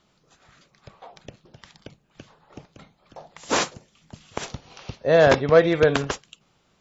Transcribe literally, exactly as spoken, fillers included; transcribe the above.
And you might even